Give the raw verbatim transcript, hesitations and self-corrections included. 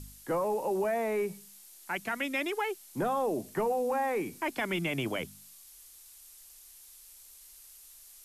Go away. I come in anyway? No, go away. I come in anyway.